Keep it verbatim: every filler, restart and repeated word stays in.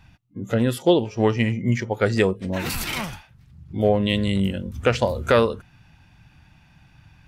Конец хода, потому что больше ничего пока сделать не могу. О, не-не-не. Кошла.